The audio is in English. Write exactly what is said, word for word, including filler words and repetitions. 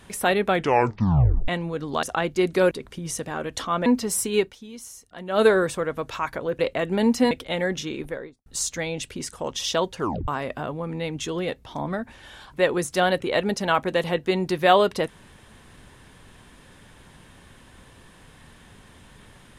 excited by Doctor and would like. I did go to a piece about atomic to see a piece, another sort of apocalyptic Edmonton energy, very strange piece called Shelter by a woman named Juliet Palmer that was done at the Edmonton Opera that had been developed at